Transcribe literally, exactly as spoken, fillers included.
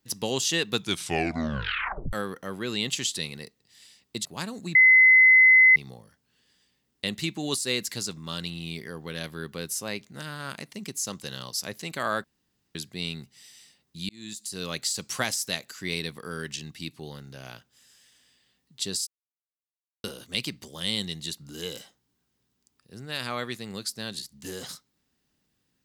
it's bullshit, but the photos are, are really interesting. And it, it's, why don't we anymore? And people will say it's because of money or whatever, but it's like, nah, I think it's something else. I think our is being used to like suppress that creative urge in people and uh, just ugh, make it bland and just bleh. Isn't that how everything looks now? Just bleh.